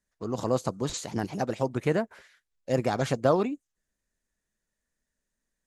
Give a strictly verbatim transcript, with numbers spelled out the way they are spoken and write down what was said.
بقول له خلاص طب بص احنا هنحلها بالحب كده، ارجع يا باشا الدوري.